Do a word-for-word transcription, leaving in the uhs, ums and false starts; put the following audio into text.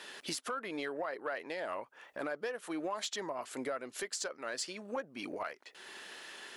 He's pretty near white right now, and I bet if we washed him off and got him fixed up nice, he would be white.